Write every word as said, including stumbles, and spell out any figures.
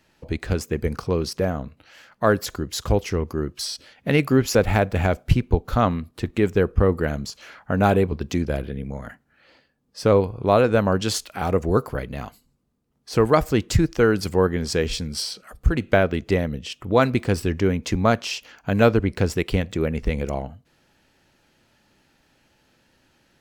because they've been closed down. Arts groups, cultural groups, any groups that had to have people come to give their programs are not able to do that anymore. So a lot of them are just out of work right now. So roughly two-thirds of organizations are pretty badly damaged, one because they're doing too much, another because they can't do anything at all.